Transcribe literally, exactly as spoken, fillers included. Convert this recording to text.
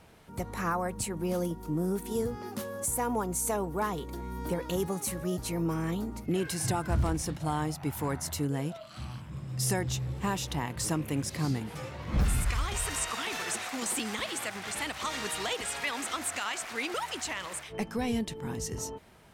The power to really move you? Someone so right, they're able to read your mind? Need to stock up on supplies before it's too late? Search hashtag something's coming. Sky subscribers will see ninety-seven percent of Hollywood's latest films on Sky's three movie channels. At Gray Enterprises.